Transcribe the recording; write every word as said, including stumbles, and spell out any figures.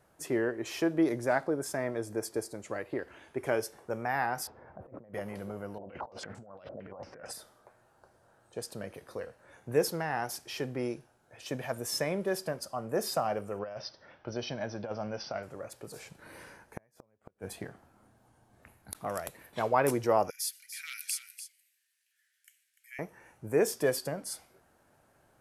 here it should be exactly the same as this distance right here, because the mass, I think maybe I need to move it a little bit closer, more like maybe like this, just to make it clear. This mass should be should have the same distance on this side of the rest position as it does on this side of the rest position. Okay, so let me put this here. All right, now why did we draw this? Okay, this distance